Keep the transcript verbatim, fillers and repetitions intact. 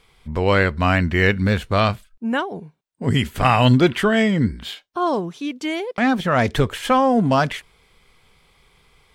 boy of mine did, Miss Buff? No. We found the trains. Oh, he did? After I took so much